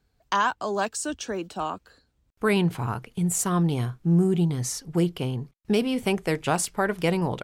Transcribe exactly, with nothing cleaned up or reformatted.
At Alexa Trade Talk. Brain fog, insomnia, moodiness, weight gain. Maybe you think they're just part of getting older.